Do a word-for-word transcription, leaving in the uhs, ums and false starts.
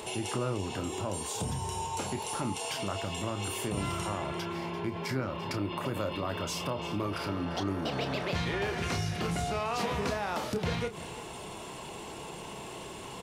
It glowed and pulsed. It pumped like a blood-filled heart. It jerked and quivered like a stop-motion balloon. It's the sound. Check it out. The record.